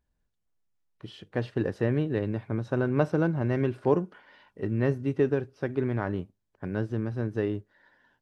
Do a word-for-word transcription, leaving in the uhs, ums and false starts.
كش- كشف الاسامي، لان احنا مثلا مثلا هنعمل فورم الناس دي تقدر تسجل من عليه. هننزل مثلا زي